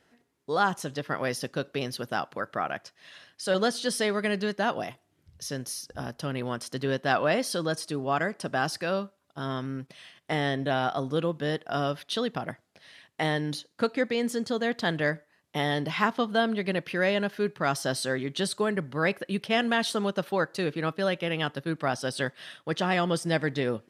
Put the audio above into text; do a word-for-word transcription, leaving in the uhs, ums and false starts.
lots of different ways to cook beans without pork product. So let's just say we're going to do it that way, since uh, Tony wants to do it that way. So let's do water, Tabasco, um, and uh, a little bit of chili powder. And cook your beans until they're tender. And half of them you're going to puree in a food processor. You're just going to break. The, you can mash them with a fork too if you don't feel like getting out the food processor, which I almost never do.